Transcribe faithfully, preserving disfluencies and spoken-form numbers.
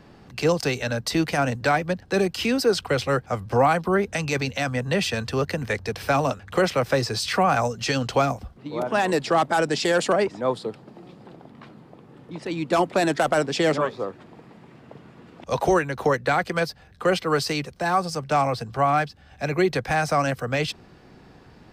guilty in a two-count indictment that accuses Chrysler of bribery and giving ammunition to a convicted felon. Chrysler faces trial June twelfth. Do you plan to drop out of the sheriff's race? No, sir. You say you don't plan to drop out of the sheriff's race? No, sir. According to court documents, Chrysler received thousands of dollars in bribes and agreed to pass on information